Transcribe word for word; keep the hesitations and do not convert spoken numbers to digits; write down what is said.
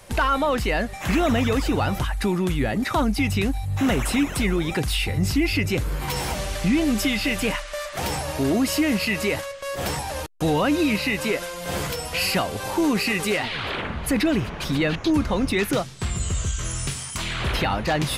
大冒险，热门游戏玩法注入原创剧情，每期进入一个全新世界，运气世界、无限世界、博弈世界、守护世界，在这里体验不同角色，挑战